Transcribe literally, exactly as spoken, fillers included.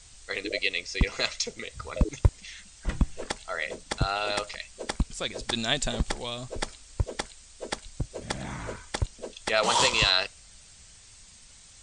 right in the beginning, so you don't have to make one. Alright, uh, okay. It's like it's been nighttime for a while. Yeah, one thing, yeah.